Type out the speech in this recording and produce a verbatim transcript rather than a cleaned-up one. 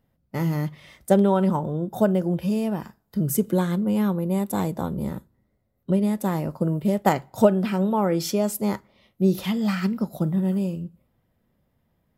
นะคะจำนวนของคนในกรุงเทพอะถึงสิบล้านไม่เอาไม่แน่ใจตอนเนี้ยไม่แน่ใจว่าคนกรุงเทพแต่คนทั้งมอริเชียสเนี่ยมีแค่ล้านกว่าคนเท่านั้นเอง